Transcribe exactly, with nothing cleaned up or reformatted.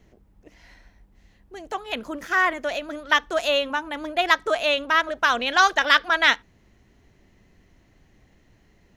มึงต้องเห็นคุณค่าในตัวเองมึงรักตัวเองบ้างนะมึงได้รักตัวเองบ้างหรือเปล่าเนี่ยนอกจากรักมันอะ